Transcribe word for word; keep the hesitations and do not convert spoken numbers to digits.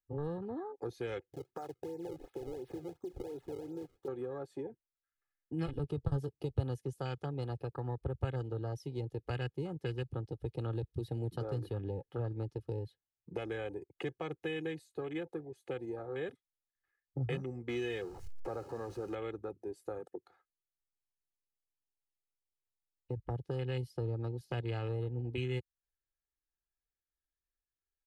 ¿Cómo? O sea, ¿qué parte de la historia? ¿Sí me escuchó eso de la historia vacía? No, lo que pasa, qué pena es que estaba también acá como preparando la siguiente para ti, entonces de pronto fue que no le puse mucha Dale, atención, le, realmente fue eso. dale, dale. ¿Qué parte de la historia te gustaría ver Ajá. en un video para conocer la verdad de esta época? ¿Qué parte de la historia me gustaría ver en un video?